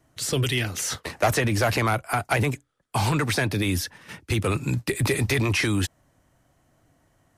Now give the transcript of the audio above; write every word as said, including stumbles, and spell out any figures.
to somebody else. That's it, exactly, Matt. I, I think one hundred percent of these people d- d- didn't choose